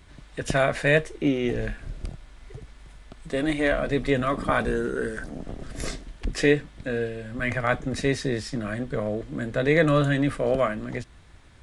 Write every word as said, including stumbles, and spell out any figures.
Jeg tager fat i øh, denne her, og det bliver nok rettet øh, til. Øh, man kan rette den til sin egen behov, men der ligger noget herinde i forvejen. Man kan